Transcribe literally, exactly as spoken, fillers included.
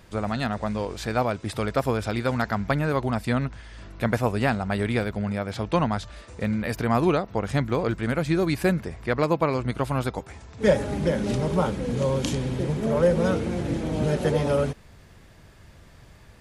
de la mañana, cuando se daba el pistoletazo de salida a una campaña de vacunación que ha empezado ya en la mayoría de comunidades autónomas. En Extremadura, por ejemplo, el primero ha sido Vicente, que ha hablado para los micrófonos de COPE. Bien, bien, normal, no, sin ningún problema, no he tenido...